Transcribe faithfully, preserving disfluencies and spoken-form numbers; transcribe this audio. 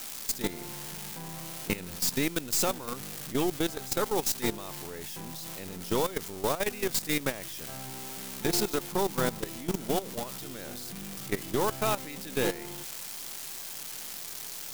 steam. In Steam in the Summer, you'll visit several steam operations and enjoy a variety of steam action. This is a program that you won't want to miss. Get your copy today.